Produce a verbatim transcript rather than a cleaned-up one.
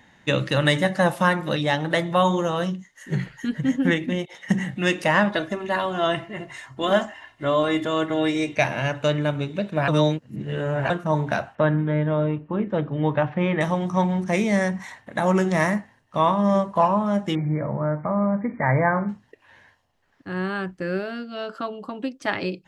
kiểu kiểu này chắc là fan của dạng đánh bầu rồi. Vì nuôi, nuôi cá trong thêm rau rồi. Quá. rồi rồi rồi cả tuần làm việc vất vả rồi, ờ, văn phòng cả tuần này, rồi cuối tuần cũng ngồi cà phê này, không không thấy à, đau lưng hả? Có có tìm hiểu, à, có thích chạy không? À, tớ ờ, không không thích chạy.